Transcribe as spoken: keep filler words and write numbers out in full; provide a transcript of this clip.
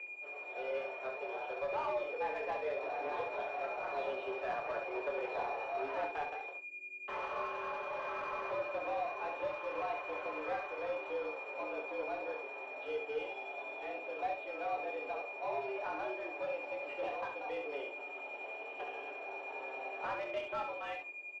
Vamos na brincadeira, a gente encerra por aqui. Muito obrigado. First of all, I just would like to congratulate you on the two hundred G P and to let you know that it's only one hundred twenty-six people to beat me. I'm in big trouble, Mike.